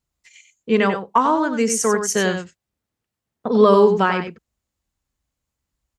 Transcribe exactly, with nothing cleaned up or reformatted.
You know, all of these sorts of low vibe